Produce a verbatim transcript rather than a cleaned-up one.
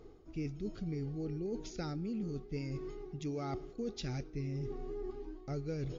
के दुख में वो लोग शामिल होते हैं जो आपको चाहते हैं। अगर